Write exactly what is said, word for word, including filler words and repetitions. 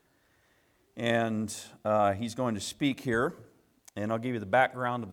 And uh, he's going to speak here, and I'll give you the background of